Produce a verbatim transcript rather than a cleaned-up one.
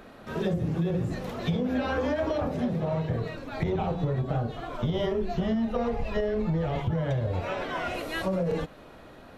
Listen, listen. In the name of Jesus, Peter twenty-five. In Jesus' name we are praying. All right.